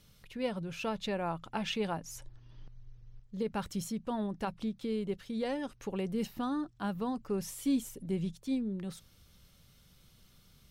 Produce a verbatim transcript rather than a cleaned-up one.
sanctuaire de Shah Cheragh à Shiraz. Les participants ont appliqué des prières pour les défunts avant que six des victimes ne soient